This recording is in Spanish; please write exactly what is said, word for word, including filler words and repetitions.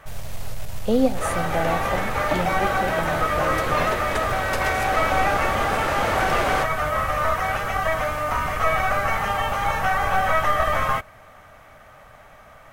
Ella se embaraza y Enrique gana la política.